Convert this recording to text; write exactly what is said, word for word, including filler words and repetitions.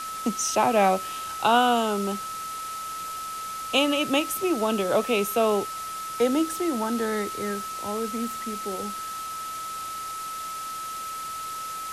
Shout out. Um, and it makes me wonder, okay, so it makes me wonder if all of these people